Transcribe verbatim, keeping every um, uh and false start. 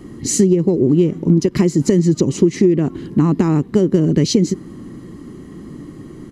四月或五月，我们就开始正式走出去了，然后到各个的县市。